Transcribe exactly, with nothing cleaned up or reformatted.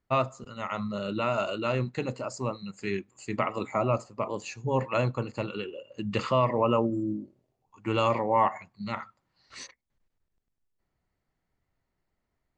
نعم، لا لا يمكنك اصلا في في بعض الحالات، في بعض الشهور لا يمكنك ال- ال- الادخار ولو دولار واحد. نعم.